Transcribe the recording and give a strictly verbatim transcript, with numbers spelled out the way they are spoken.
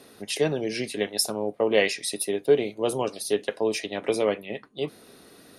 членам и жителям несамоуправляющихся территорий возможности для получения образования и